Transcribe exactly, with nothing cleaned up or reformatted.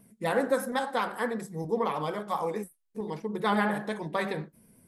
يعني انت سمعت عن انمي اسمه هجوم العمالقه او الاسم المشهور بتاعه يعني اتاك اون تايتن؟